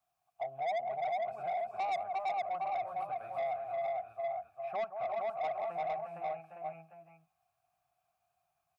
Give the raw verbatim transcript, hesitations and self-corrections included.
along with that product, shortcuts like